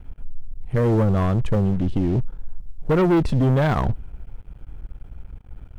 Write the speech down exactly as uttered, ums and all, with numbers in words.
Harry went on, turning to Hugh. "What are we to do now?"